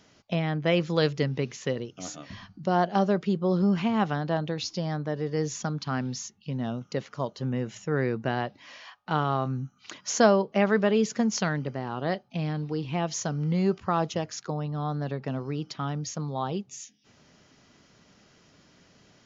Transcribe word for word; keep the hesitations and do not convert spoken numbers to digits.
and they've lived in big cities. Uh-huh. But other people who haven't understand that it is sometimes, you know, difficult to move through. But um, so everybody's concerned about it, and we have some new projects going on that are going to retime some lights.